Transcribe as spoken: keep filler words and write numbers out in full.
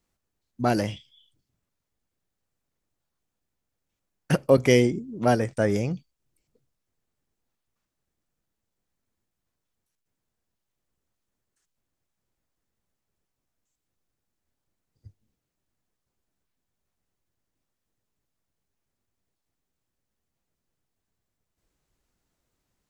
Vale, ok, vale, está bien.